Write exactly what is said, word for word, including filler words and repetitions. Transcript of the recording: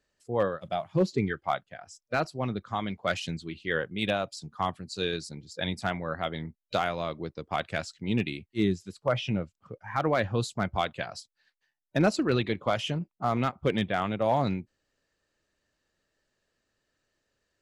for about hosting your podcast. That's one of the common questions we hear at meetups and conferences and just anytime we're having dialogue with the podcast community is this question of how do I host my podcast? And that's a really good question. I'm not putting it down at all. And